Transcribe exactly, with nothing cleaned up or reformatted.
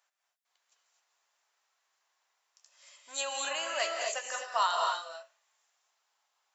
Не урыла и закопала.